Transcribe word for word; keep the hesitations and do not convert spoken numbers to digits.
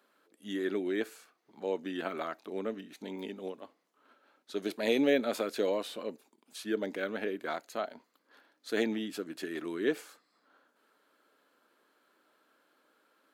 i L O F, hvor vi har lagt undervisningen ind under. Så hvis man henvender sig til os og siger, at man gerne vil have et jagttegn, så henviser vi til L O F.